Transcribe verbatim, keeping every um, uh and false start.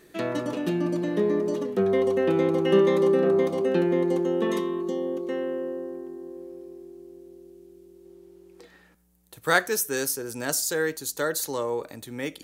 To practice this, it is necessary to start slow and to make